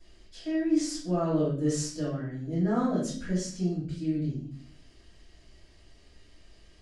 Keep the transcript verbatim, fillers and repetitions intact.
Carrie swallowed this story in all its pristine beauty.